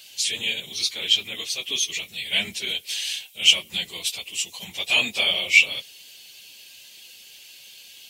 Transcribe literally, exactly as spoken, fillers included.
nie uzyskali żadnego statusu, żadnej renty, żadnego statusu kombatanta, że